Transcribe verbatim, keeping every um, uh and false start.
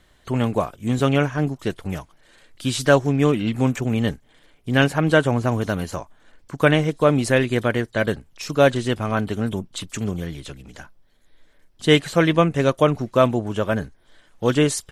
대통령과 윤석열 한국 대통령, 기시다 후미오 일본 총리는 이날 삼 자 정상회담에서 북한의 핵과 미사일 개발에 따른 추가 제재 방안 등을 노, 집중 논의할 예정입니다. 제이크 설리번 백악관 국가안보보좌관은 어제